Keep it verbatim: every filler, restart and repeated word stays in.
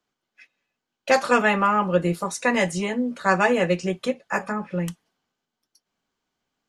Quatre-vingts membres des forces canadiennes travaillent avec l'équipe à temps plein.